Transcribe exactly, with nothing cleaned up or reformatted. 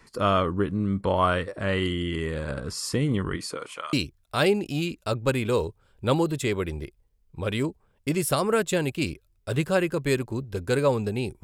uh, written by a uh, senior researcher. ఐన్-ఇ-అక్బరీలో నమోదు చేయబడింది మరియు ఇది సామ్రాజ్యానికి అధికారిక పేరుకు దగ్గరగా ఉందని